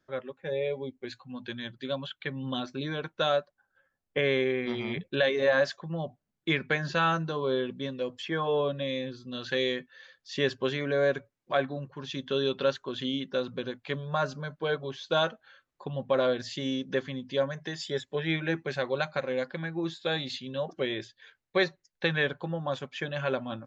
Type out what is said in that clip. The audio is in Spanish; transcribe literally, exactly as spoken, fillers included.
pagar lo que debo y pues como tener, digamos que más libertad, eh, Ujú. la idea es como ir pensando, ver, viendo opciones, no sé si es posible ver algún cursito de otras cositas, ver qué más me puede gustar, como para ver si definitivamente si es posible, pues hago la carrera que me gusta y si no, pues, pues tener como más opciones a la mano.